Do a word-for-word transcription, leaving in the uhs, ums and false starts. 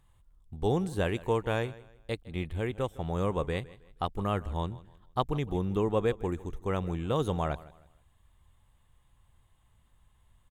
Bond জাৰীকৰ্তাই এক নিৰ্ধাৰিত সময়ৰ বাবে আপোনাৰ ধন আপুনি বণ্ডৰ বাবে পৰিশোধ কৰা মূল্য জমা ৰাখে।